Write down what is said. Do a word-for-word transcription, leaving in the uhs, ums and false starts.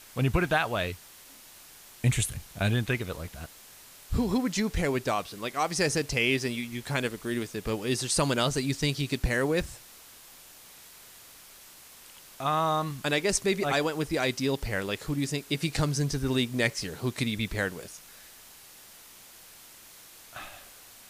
When you put it that way, interesting. I didn't think of it like that. Who who would you pair with Dobson? Like, obviously I said Toews, and you, you kind of agreed with it, but is there someone else that you think he could pair with? Um, and I guess maybe like, I went with the ideal pair. Like, who do you think, if he comes into the league next year, who could he be paired with?